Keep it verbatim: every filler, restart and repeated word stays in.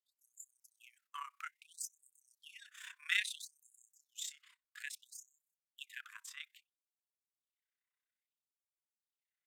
un peu plus, mais aussi très spécifique et très pratique.